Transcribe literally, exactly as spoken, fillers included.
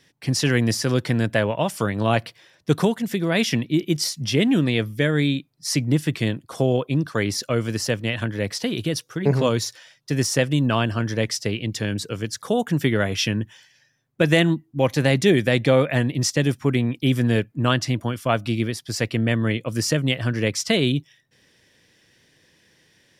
considering the silicon that they were offering. Like the core configuration, it's genuinely a very significant core increase over the seventy-eight hundred X T. It gets pretty mm-hmm. close to the seventy-nine hundred X T in terms of its core configuration. But then what do they do? They go and instead of putting even the nineteen point five gigabits per second memory of the seventy-eight hundred X T,